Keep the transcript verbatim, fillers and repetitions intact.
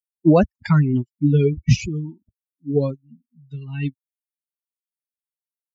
What kind of love show won the live